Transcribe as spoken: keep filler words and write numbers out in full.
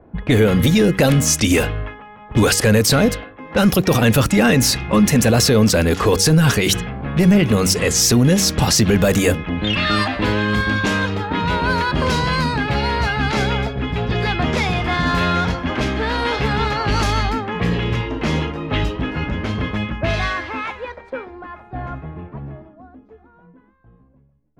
gehören wir ganz dir. Du hast keine Zeit? Dann drück doch einfach die eins und hinterlasse uns eine kurze Nachricht. Wir melden uns as soon as possible bei dir.